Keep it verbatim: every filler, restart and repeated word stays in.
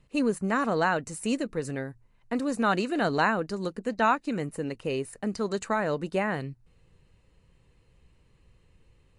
He was not allowed to see the prisoner and was not even allowed to look at the documents in the case until the trial began.